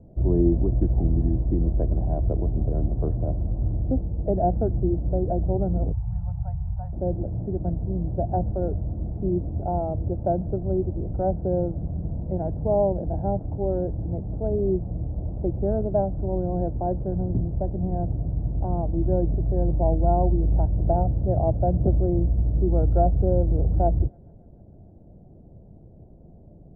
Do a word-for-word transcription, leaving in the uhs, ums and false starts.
With your team, did you see in the second half that wasn't there in the first half? Just an effort piece. I, I told him it was, we looked like I said like two different teams. The effort piece um, defensively to be aggressive in our twelve, in the half court, to make plays, take care of the basketball. We only had five turnovers in the second half. Um, we really took care of the ball well. We attacked the basket offensively. We were aggressive. We were crashing.